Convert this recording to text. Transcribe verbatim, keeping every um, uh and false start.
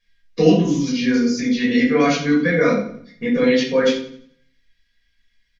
todos os dias assim de nível, eu acho meio pegado. Então a gente pode